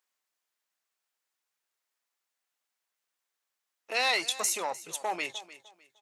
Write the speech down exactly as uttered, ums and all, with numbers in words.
É, e tipo assim, ó, principalmente